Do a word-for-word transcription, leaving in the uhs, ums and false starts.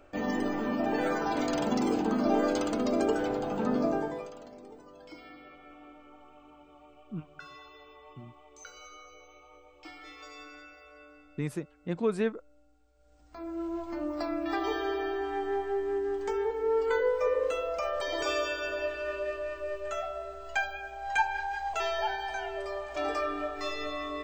Sim, sim. Inclusive,